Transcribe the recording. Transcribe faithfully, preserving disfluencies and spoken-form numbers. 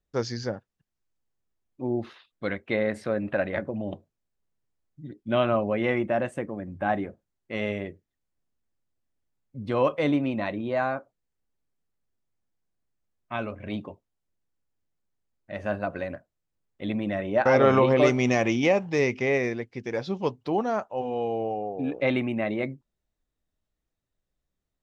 Así sea. Uf, pero es que eso entraría como... No, no, voy a evitar ese comentario. Eh, yo eliminaría a los ricos. Esa es la plena. Eliminaría a Pero los los ricos, eliminarías de qué, ¿les quitaría su fortuna l- o...? eliminaría